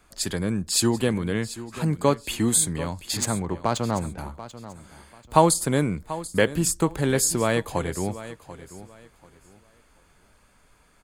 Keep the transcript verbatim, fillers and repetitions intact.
지르는 지옥의 문을 한껏 비웃으며 지상으로 빠져나온다. 파우스트는 메피스토펠레스와의 거래로